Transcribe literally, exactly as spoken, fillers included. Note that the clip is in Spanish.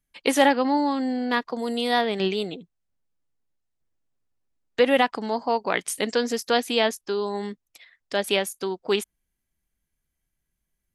Eso era como una comunidad en línea, pero era como Hogwarts. Entonces tú hacías tu, tú hacías tu quiz